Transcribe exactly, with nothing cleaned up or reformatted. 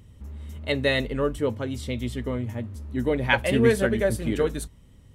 And then in order to apply these changes, you're going to have, you're going to have to Anyways, restart your computer. Anyways, I hope you guys enjoyed this